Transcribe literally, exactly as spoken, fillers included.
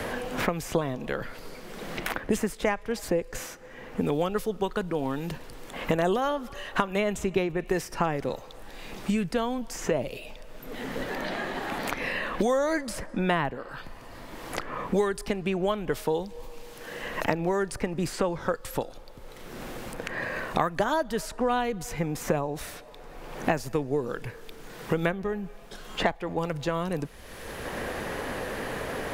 from slander. This is chapter six in the wonderful book Adorned. And I love how Nancy gave it this title, You Don't Say. Words matter. Words can be wonderful, and words can be so hurtful. Our God describes himself as the Word. Remember in chapter one of John? In the